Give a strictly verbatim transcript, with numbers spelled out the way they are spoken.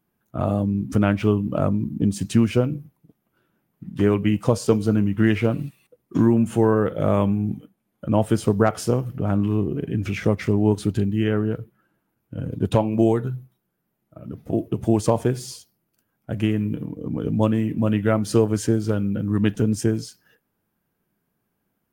um, financial um, institution. There will be customs and immigration, room for um, an office for BRAXA to handle infrastructural works within the area, uh, the tongue board, uh, the, po- the post office, again, money, MoneyGram services and, and remittances.